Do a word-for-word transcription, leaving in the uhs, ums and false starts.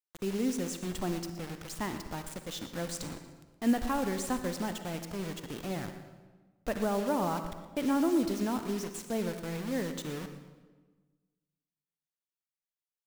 He loses from twenty to thirty percent by sufficient roasting, and the powder suffers much by exposure to the air. But while raw, it not only does not lose its flavor for a year or two,